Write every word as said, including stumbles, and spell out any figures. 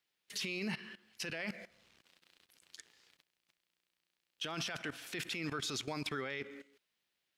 fifteen today. John chapter fifteen, verses one through eight.